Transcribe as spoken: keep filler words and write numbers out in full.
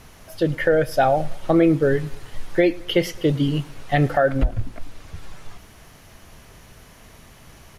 crested curassow, hummingbird, great kiskadee, and cardinal.